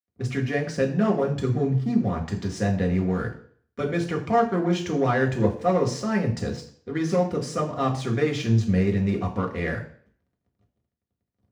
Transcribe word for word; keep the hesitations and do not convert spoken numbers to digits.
Mister Jenks had no one to whom he wanted to send any word, but Mister Parker wished to wire to a fellow scientist the result of some observations made in the upper air.